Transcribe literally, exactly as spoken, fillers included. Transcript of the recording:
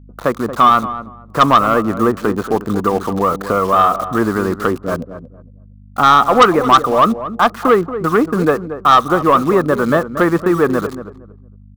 take the time, come on. I know you've literally just walked in the door from work, so uh, really, really appreciate it. Uh, I wanted to get Michael on. Actually, the reason that uh, we got you on, we had never met previously. We had never